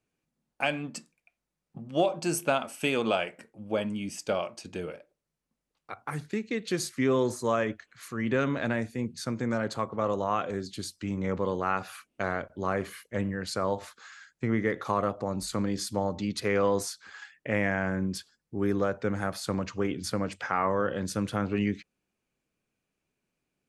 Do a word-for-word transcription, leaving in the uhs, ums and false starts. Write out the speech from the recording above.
And what does that feel like when you start to do it? I think it just feels like freedom. And I think something that I talk about a lot is just being able to laugh at life and yourself. I think we get caught up on so many small details and we let them have so much weight and so much power. And sometimes when you